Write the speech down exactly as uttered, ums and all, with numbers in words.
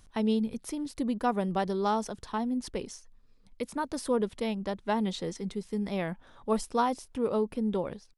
I mean, it seems to be governed by the laws of time and space. It's not the sort of thing that vanishes into thin air or slides through oaken doors.